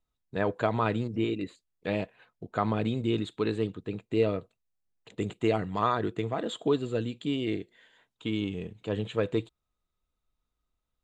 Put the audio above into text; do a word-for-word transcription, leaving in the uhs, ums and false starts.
né? O camarim deles, é, o camarim deles, por exemplo, tem que ter, a- tem que ter armário, tem várias coisas ali que, que, que a gente vai ter